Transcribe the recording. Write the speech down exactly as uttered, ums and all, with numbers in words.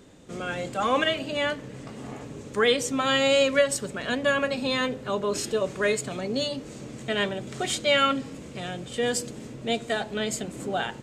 My dominant hand, brace my wrist with my undominant hand, elbows still braced on my knee, and I'm going to push down and just make that nice and flat.